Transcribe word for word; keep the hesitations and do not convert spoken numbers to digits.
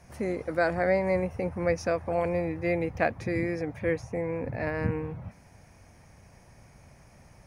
to, about having anything for myself or wanting to do any tattoos and piercing, and